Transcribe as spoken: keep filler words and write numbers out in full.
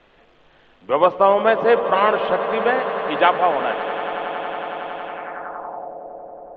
व्यवस्थाओं में से प्राण शक्ति में इजाफा होना चाहिए।